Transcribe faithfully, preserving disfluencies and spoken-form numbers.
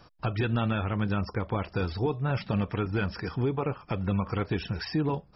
Аб'яднаная грамадзянская партыя згодная, што на прэзідэнцкіх выбарах ад дэмакратычных сілаў